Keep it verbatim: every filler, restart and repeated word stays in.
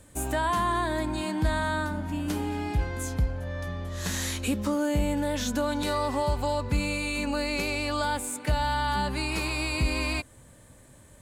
Стані навіть і плинеш до нього в обійми ласкаві.